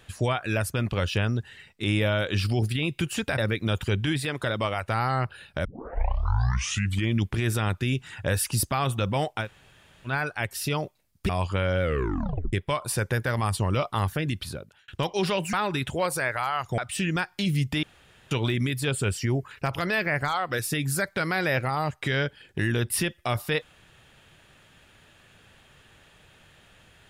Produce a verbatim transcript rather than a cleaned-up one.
fois la semaine prochaine. Et euh, je vous reviens tout de suite avec notre deuxième collaborateur euh, qui vient nous présenter euh, ce qui se passe de bon à Journal Action. Alors, euh, et pas cette intervention-là en fin d'épisode. Donc, aujourd'hui, on parle des trois erreurs qu'on va absolument éviter sur les médias sociaux. La première erreur, ben, c'est exactement l'erreur que le type a fait